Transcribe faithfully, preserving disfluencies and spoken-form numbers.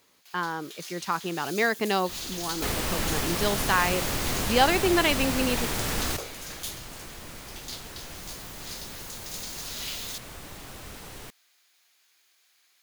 Um, if you're talking about American oak, more on like the coconut and dill side. The other thing that I think we need to...